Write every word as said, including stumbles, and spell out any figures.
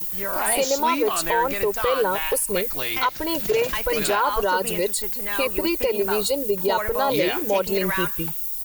Cinema ਵਿੱਚ ਆਉਣ ਤੋਂ ਪਹਿਲਾਂ ਉਸਨੇ ਆਪਣੇ ਗ੍ਰਹਿ ਪੰਜਾਬ ਰਾਜ ਵਿੱਚ ਖੇਤਰੀ ਟੈਲੀਵਿਜ਼ਨ ਵਿਗਿਆਪਨਾਂ ਲਈ ਮਾਡਲਿੰਗ ਕੀਤੀ।